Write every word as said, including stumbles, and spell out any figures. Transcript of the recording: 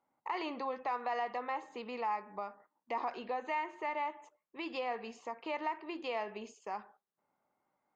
Elindultam veled a messzi világba, de ha igazán szeretsz, vigyél vissza, kérlek, vigyél vissza!